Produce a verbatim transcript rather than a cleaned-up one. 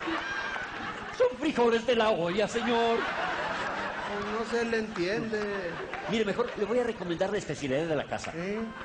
Son frijoles de la olla, señor. No se le entiende. Mire, mejor le voy a recomendar la especialidad de la casa. ¿Eh?